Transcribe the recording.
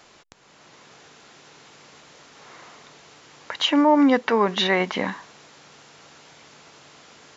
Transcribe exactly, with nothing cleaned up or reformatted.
почему мне тут джеди